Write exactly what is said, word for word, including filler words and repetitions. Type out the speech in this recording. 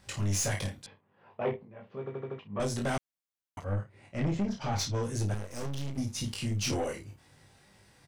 twenty-second. Like Netflix buzzed about Anything's Possible is about L G B T Q joy.